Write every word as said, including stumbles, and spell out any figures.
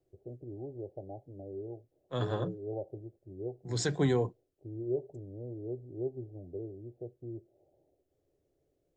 Eu sempre uso essa máxima, eu, uhum. eu, eu acredito que eu... Você cunhou. Que eu cunhei, eu, eu vislumbrei isso, é que